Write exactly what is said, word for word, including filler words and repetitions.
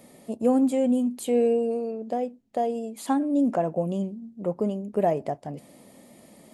よんじゅうにん中、だいたいさんにんからごにん、ろくにんぐらいだったんです。